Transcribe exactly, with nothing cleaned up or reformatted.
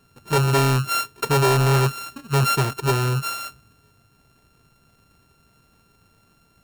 from the cover of my software.